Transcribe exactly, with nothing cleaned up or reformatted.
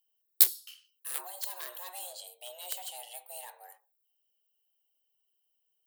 ahabw'enki abantu abaingi baine eishokye ririkwiragura